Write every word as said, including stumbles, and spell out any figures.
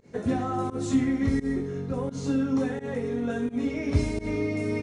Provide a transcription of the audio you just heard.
飘去都是为了你。